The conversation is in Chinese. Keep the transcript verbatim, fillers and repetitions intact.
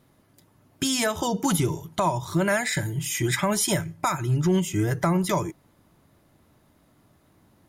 毕业后不久到河南省许昌县灞陵中学当教员。